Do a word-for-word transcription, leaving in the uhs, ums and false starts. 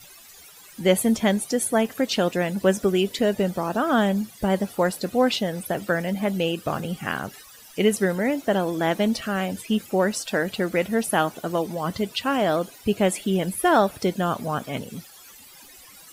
This intense dislike for children was believed to have been brought on by the forced abortions that Vernon had made Bonnie have. It is rumored that eleven times he forced her to rid herself of a wanted child because he himself did not want any.